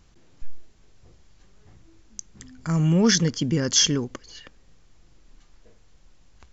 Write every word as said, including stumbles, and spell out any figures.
а можно тебя отшлепать